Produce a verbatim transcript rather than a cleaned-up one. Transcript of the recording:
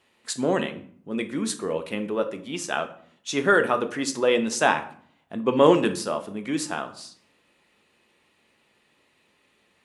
Next morning, when the goose girl came to let the geese out, she heard how the priest lay in the sack and bemoaned himself in the goose house.